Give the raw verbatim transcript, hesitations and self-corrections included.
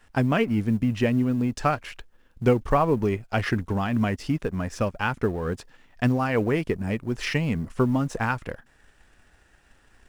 I might even be genuinely touched, though probably I should grind my teeth at myself afterwards and lie awake at night with shame for months after.